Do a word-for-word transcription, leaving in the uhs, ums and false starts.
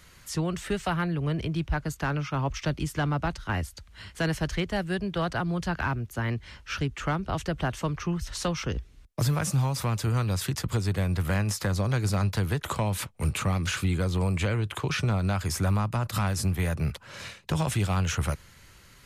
für Verhandlungen in die pakistanische Hauptstadt Islamabad reist. Seine Vertreter würden dort am Montagabend sein, schrieb Trump auf der Plattform Truth Social. Aus dem Weißen Haus war zu hören, dass Vizepräsident Vance, der Sondergesandte Witkoff und Trumps Schwiegersohn Jared Kushner nach Islamabad reisen werden. Doch auf iranische Ver